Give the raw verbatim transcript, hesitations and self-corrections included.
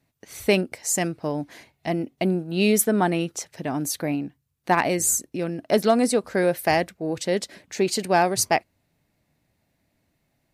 think simple and, and use the money to put it on screen. That is your, as long as your crew are fed, watered, treated well, respected.